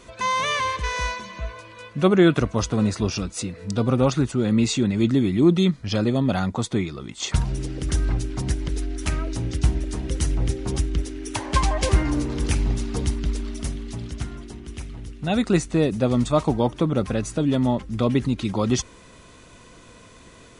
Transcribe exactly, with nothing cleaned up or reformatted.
Dobro jutro, poštovani slušalci. Dobrodošli u emisiju Nevidljivi ljudi, želi vam Ranko Stojilović. Navikli ste da vam svakog oktobra predstavljamo dobitnike godišnje